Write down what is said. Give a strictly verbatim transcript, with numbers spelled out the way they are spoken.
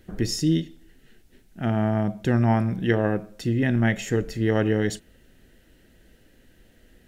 P C, uh, turn on your T V and make sure T V audio is